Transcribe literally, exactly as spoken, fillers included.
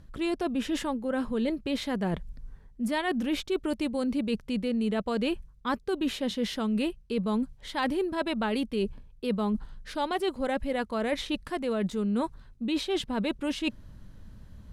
ক্রিয়ত বিশেষজ্ঞরা হলেন পেশাদার, যাঁরা দৃষ্টি প্রতিবন্ধী ব্যক্তিদের নিরাপদে, আত্মবিশ্বাসের সঙ্গে এবং স্বাধীনভাবে বাড়িতে এবং সমাজে ঘোরাফেরা করার শিক্ষা দেওয়ার জন্য বিশেষভাবে প্রশিক্ষিত।